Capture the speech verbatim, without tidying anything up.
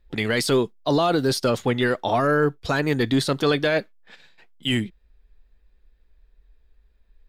right? So a lot of this stuff, when you are planning to do something like that, you